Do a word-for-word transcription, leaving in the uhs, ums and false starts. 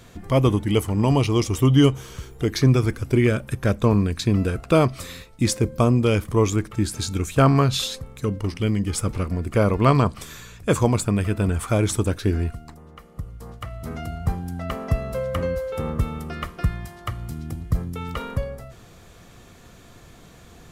Πάντα το τηλέφωνο μας εδώ στο στούντιο, το εξήντα δεκατρία εκατόν εξήντα επτά. Είστε πάντα ευπρόσδεκτοι στη συντροφιά μας και όπως λένε και στα πραγματικά αεροπλάνα, ευχόμαστε να έχετε ένα ευχάριστο ταξίδι.